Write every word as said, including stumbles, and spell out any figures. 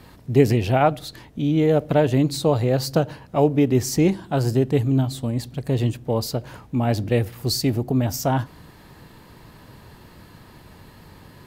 desejados e para a gente só resta a obedecer às determinações para que a gente possa, o mais breve possível, começar